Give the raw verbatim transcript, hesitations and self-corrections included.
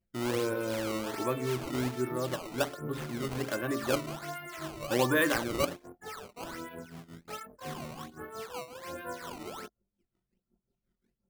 و- وباجي يقول ايه دي الرضع، لا بص بينزل اغاني بجد، هو بعيد عن الرأي.